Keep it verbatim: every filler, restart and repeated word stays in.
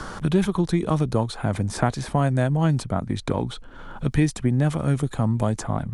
The difficulty other dogs have in satisfying their minds about these dogs appears to be never overcome by time.